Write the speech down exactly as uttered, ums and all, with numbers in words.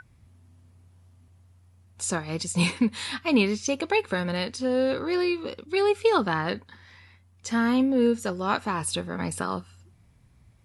Sorry, I just need, I needed to take a break for a minute to really, really feel that. Time moves a lot faster for myself.